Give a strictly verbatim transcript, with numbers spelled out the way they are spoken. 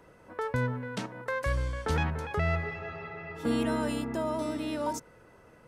広い通りを